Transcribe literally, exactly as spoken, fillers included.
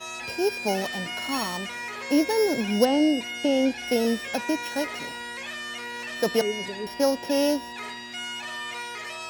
peaceful and calm even when things seem a bit tricky. So be still, kids.